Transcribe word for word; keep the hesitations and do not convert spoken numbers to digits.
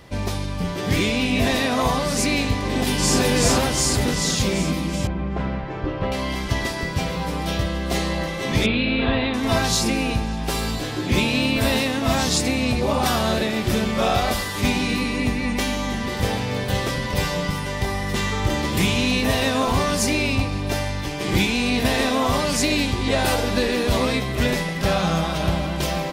Vine o zi se va sfârși, nimeni va ști, nimeni va ști oare când va fi. Vine o zi, vine o zi, iar de